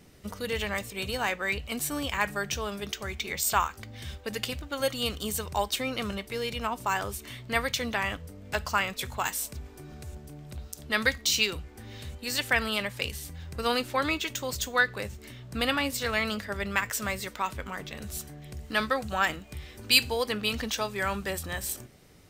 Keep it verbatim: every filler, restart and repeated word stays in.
included in our three D library, instantly add virtual inventory to your stock, with the capability and ease of altering and manipulating all files, never turn down a client's request. Number two, user-friendly interface. With only four major tools to work with, minimize your learning curve and maximize your profit margins. Number one, be bold and be in control of your own business.